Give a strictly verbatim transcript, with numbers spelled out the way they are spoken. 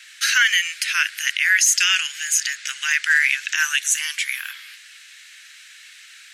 Conon taught that Aristotle visited the Library of Alexandria.